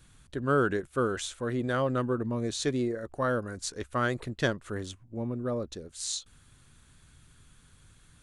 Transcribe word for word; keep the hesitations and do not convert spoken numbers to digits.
demurred at first, for he now numbered among his city acquirements a fine contempt for his woman relatives.